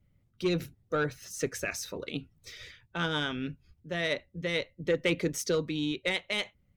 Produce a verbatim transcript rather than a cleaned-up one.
give birth successfully, um, that that that they could still be. And,